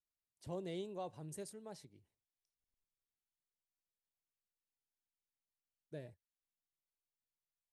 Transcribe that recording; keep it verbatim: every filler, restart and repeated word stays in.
전 애인과 밤새 술 마시기. 네.